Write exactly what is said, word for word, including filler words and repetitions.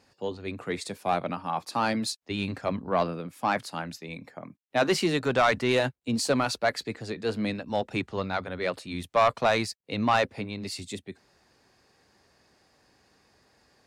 have increased to five and a half times the income rather than five times the income. Now, this is a good idea in some aspects because it does mean that more people are now going to be able to use Barclays. In my opinion, this is just because